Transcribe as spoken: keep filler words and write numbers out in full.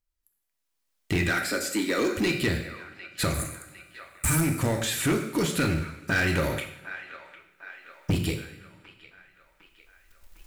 Det är dags att stiga upp, Nicke, sa han. Pannkaksfrukosten är idag. Nicke.